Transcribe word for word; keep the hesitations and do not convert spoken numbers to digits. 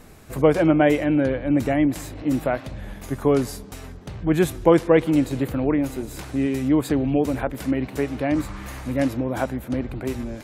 For both M M A and the, and the games, in fact, because we're just both breaking into different audiences. The U F C were more than happy for me to compete in the games, and the games are more than happy for me to compete in the